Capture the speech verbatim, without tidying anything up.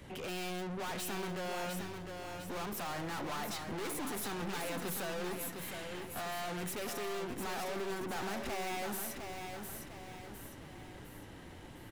and watch some of the, well, I'm sorry, not watch, listen to some of my episodes, um, especially my older ones about my past.